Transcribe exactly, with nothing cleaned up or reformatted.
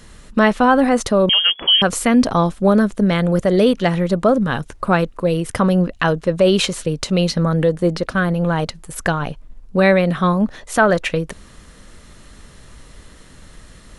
My father has told me to have sent off one of the men with a late letter to Budmouth, cried Grace, coming out vivaciously to meet him under the declining light of the sky, wherein hung, solitary, the